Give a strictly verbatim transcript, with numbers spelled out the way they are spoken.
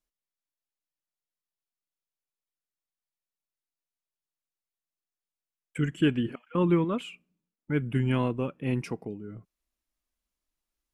Türkiye'de ihale alıyorlar ve dünyada en çok oluyor.